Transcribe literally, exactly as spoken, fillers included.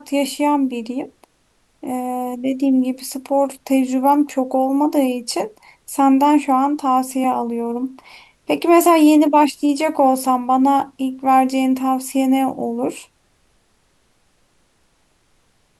yaşayan biriyim. Ee, dediğim gibi spor tecrübem çok olmadığı için senden şu an tavsiye alıyorum. Peki mesela yeni başlayacak olsam bana ilk vereceğin tavsiye ne olur?